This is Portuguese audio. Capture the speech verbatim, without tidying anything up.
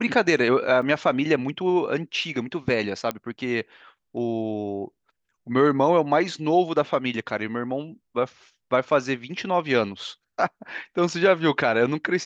brincadeira, eu- a minha família é muito antiga, muito velha, sabe? Porque o, o meu irmão é o mais novo da família, cara. E o meu irmão vai, vai fazer vinte e nove anos. Então você já viu, cara, eu não cresci